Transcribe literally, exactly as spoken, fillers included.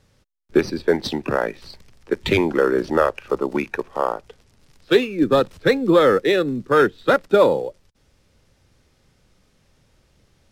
This is Vincent Price. The Tingler is not for the weak of heart. See the Tingler in Percepto.